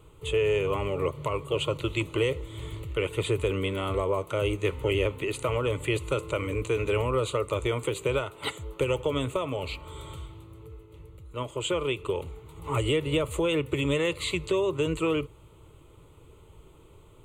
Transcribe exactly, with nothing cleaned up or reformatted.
Che, vamos, los palcos a tutiplé, pero es que se termina la vaca y después ya estamos en fiestas, también tendremos la exaltación festera. Pero comenzamos. Don José Rico, ayer ya fue el primer éxito dentro del